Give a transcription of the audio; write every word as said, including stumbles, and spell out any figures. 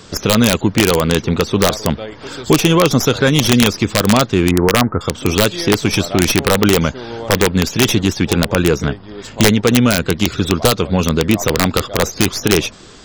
страны, оккупированной этим государством. Очень важно сохранить Женевский формат и в его рамках обсуждать все существующие проблемы. Подобные встречи действительно полезны. Я не понимаю, каких результатов можно добиться в рамках простых встреч.